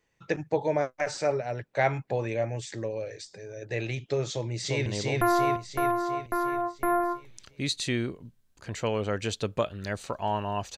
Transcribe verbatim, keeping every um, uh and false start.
un poco más al, al campo, digámoslo, este, de delitos, homicidios. These two controllers are just a button. They're for on, off,